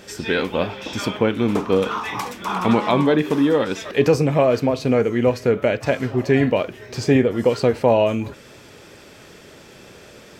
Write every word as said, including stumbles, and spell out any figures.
It's a bit of a disappointment, but I'm, I'm ready for the Euros. It doesn't hurt as much to know that we lost a better technical team, but to see that we got so far and